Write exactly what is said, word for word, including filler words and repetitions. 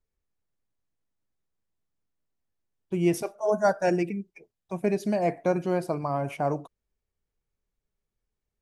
तो ये सब तो हो जाता है, लेकिन तो फिर इसमें एक्टर जो है सलमान शाहरुख